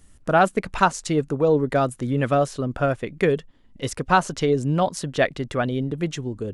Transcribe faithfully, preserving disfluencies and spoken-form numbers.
But as the capacity of the will regards the universal and perfect good, its capacity is not subjected to any individual good.